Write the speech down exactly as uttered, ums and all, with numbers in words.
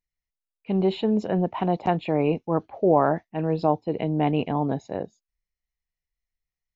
Conditions in the penitentiary were poor and resulted in many illnesses.